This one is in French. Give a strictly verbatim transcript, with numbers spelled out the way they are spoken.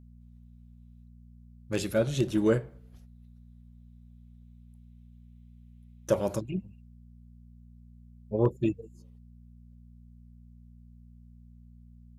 Bah j'ai perdu, j'ai dit ouais. T'as pas entendu? On refait.